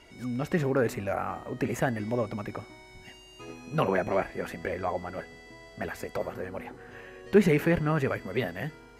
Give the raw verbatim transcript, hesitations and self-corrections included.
No estoy seguro de si la utiliza en el modo automático. No lo voy a probar, yo siempre lo hago manual. Me las sé todas de memoria. Tú y Seifer no os lleváis muy bien, ¿eh?